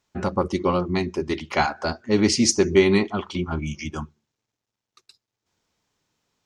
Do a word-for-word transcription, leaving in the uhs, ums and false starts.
particolarmente delicata e resiste bene al clima rigido.